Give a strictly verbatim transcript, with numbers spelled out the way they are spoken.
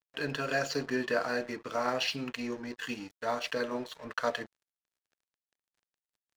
Hauptinteresse gilt der algebraischen Geometrie, Darstellungs- und Kategorientheorie.